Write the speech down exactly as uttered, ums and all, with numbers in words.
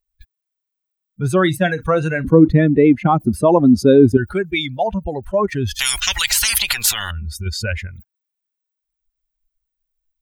Missouri Senate President Pro Tem Dave Schatz of Sullivan says there could be multiple approaches to public safety concerns this session.